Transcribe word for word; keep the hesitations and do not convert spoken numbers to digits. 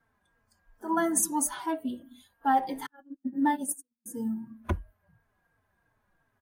The lens was heavy, but it had medicine soon.